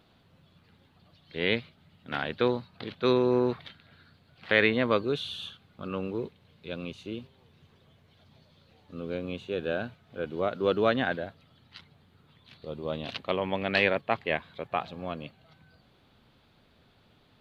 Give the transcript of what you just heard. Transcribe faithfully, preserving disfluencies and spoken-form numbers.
Oke, nah itu itu ferinya bagus, menunggu yang ngisi, menunggu yang ngisi ada, ada dua, dua-duanya ada, dua-duanya. Kalau mengenai retak ya retak semua nih.